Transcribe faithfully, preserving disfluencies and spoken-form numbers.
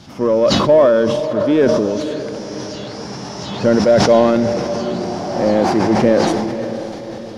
for a lot, cars, for vehicles. Turn it back on and see if we can't